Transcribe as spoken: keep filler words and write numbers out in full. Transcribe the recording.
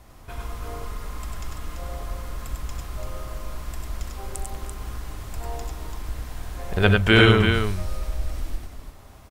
And then boom. boom.